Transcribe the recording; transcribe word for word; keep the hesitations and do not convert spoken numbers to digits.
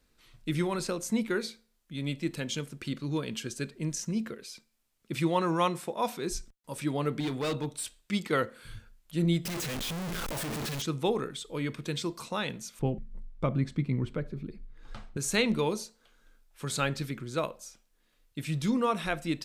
If you want to sell sneakers, you need the attention of the people who are interested in sneakers. If you want to run for office, or if you want to be a well-booked speaker, you need the attention of your potential voters or your potential clients for public speaking, respectively. The same goes for scientific results. If you do not have the